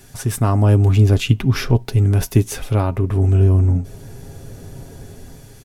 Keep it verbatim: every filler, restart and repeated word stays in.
Asi s náma je možný začít už od investic v řádu dvou milionů.